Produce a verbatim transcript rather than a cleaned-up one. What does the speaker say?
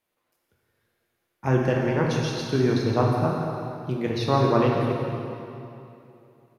Al terminar sus estudios de danza, ingresó al ballet egipcio.